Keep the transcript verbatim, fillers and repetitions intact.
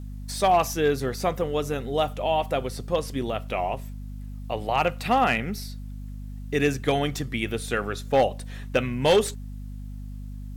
sauces or something wasn't left off that was supposed to be left off, a lot of times it is going to be the server's fault. The most